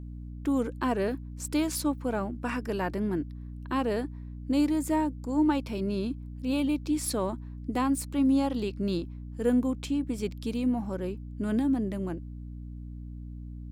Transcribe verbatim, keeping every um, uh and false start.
टुर आरो स्टेज श'फोराव बाहागो लादोंमोन आरो नैरोजा गु मायथाइनि रियेलिटी श' डान्स प्रीमियार लीगनि रोंग'थि बिजितगिरि महरै नुनो मोनदोंमोन।